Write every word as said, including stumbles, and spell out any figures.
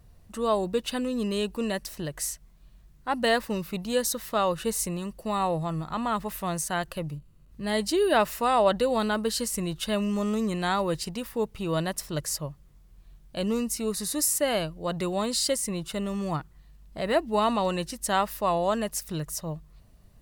do a obetwa no nyina egu Netflix. Abɛɛfo mfidie so fa a ohwe sini nko a wɔ hɔ no ama afoforo nsa aka bi. Nigeria fo a wɔde wɔn abɛhye sini twam mu no nyinaa wɔ akyidifo pii wɔ Netflix hɔ. Ɛno nti osusu sɛ wɔde wɔn hyɛ sini twam mu a ɛbɛboa ama wɔn akyitaafo a wɔ Netflix hɔ